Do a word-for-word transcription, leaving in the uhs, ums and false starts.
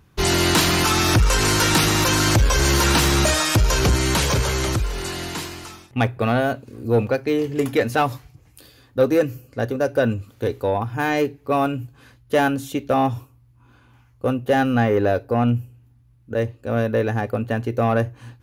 Mạch của nó gồm các cái linh kiện sau. Đầu tiên là chúng ta cần phải có hai con transistor. Con chan này là con đây, đây là hai con transistor đây.